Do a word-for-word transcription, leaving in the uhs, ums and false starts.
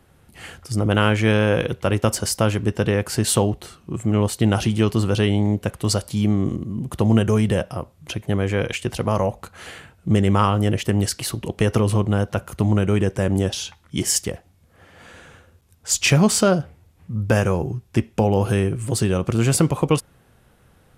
To znamená, že tady ta cesta, že by tedy jaksi soud v minulosti nařídil to zveřejnění, tak to zatím k tomu nedojde a řekněme, že ještě třeba rok minimálně, než ten městský soud opět rozhodne, tak k tomu nedojde téměř jistě. Z čeho se berou ty polohy vozidel? Protože jsem pochopil,